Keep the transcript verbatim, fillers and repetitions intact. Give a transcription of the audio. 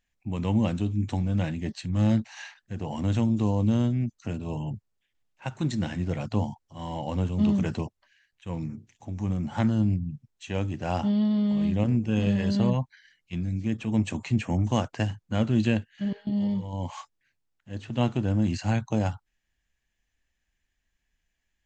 뭐 너무 안 좋은 동네는 아니겠지만 그래도 어느 정도는 그래도 학군지는 아니더라도 어, 어느 정도 음, 그래도 좀 공부는 하는 지역이다. 뭐 음, 이런 음, 데에서 있는 게 조금 좋긴 좋은 것 같아. 나도 이제 음. 어, 초등학교 되면 이사할 거야.